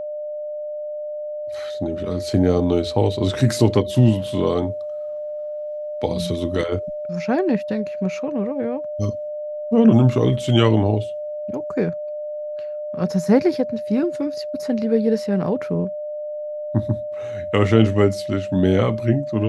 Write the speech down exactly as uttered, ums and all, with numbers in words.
Dann nehme ich alle zehn Jahre ein neues Haus. Also ich krieg's noch dazu sozusagen. Boah, ist ja so geil. Wahrscheinlich, denke ich mal schon, oder? Ja. Ja, ja dann nehme ich alle zehn Jahre ein Haus. Okay. Aber tatsächlich hätten vierundfünfzig Prozent lieber jedes Jahr ein Auto. Ja, wahrscheinlich, weil es vielleicht mehr bringt, oder?